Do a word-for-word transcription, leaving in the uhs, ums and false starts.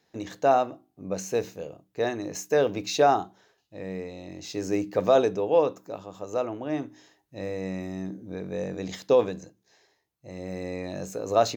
נכתב בספר, כן? אסתר ביקשה שזה יקבע לדורות, ככה חז"ל אומרים, ולכתוב את זה. אז רש"י